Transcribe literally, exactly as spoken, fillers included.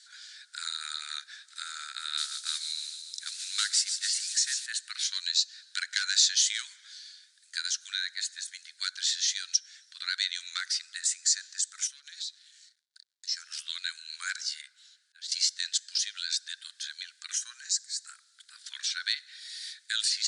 eh, eh, amb, amb un màxim de cinc-centes persones per cada sessió. En cadascuna d'aquestes vint-i-quatre sessions podrà haver-hi un màxim de cinc-centes persones. Això ens dona un marge d'assistents possibles de dotze mil persones, que està, està força bé. El sistema